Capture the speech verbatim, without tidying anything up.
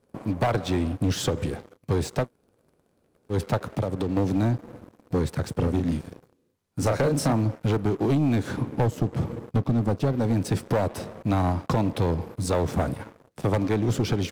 bardziej niż sobie, bo jest tak, bo jest tak prawdomówny, bo jest tak sprawiedliwy. Zachęcam, żeby u innych osób dokonywać jak najwięcej wpłat na konto zaufania. W Ewangelii usłyszeliśmy